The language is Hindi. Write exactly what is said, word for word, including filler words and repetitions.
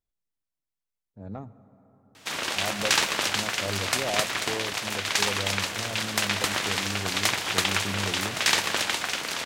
है ना। आप बस अपना ख्याल रखिए, आपको अपने बच्चे का ध्यान रखना, अपनी मेंटल स्टेबिलिटी रहिए स्टेबिलिटी में रहिए।